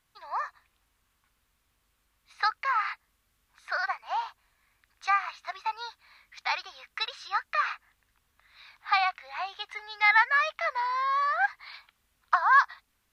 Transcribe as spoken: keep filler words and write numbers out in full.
の？そっか、そうだね。じゃあ久々にふたりでゆっくりしよっか。早く来月にならないかな。あ、